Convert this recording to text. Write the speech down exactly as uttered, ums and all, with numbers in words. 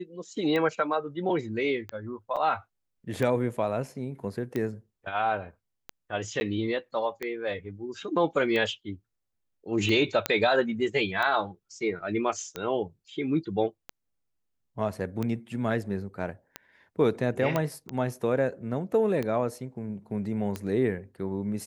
no cinema chamado Demon Slayer, já ouviu falar? Já ouvi falar, sim, com certeza. Cara, cara, esse anime é top, hein, velho? Revolucionou pra mim, acho que o jeito, a pegada de desenhar, assim, a animação, achei muito bom, Nossa, é bonito demais mesmo, cara. Pô, eu tenho até uma, né? his- uma história não tão legal assim com, com Demon Slayer, que eu me